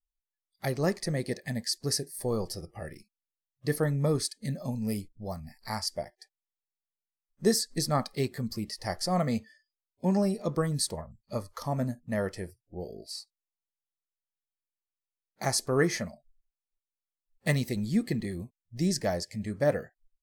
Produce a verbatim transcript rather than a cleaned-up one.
I'd like to make it an explicit foil to the party, differing most in only one aspect. This is not a complete taxonomy, only a brainstorm of common narrative roles. Aspirational. Anything you can do, these guys can do better.